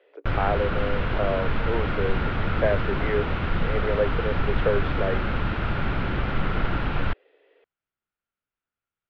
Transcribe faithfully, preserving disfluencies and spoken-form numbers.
to Tyler, man. Um, it was the pastor here in Indian Lake Peninsula Church. Like,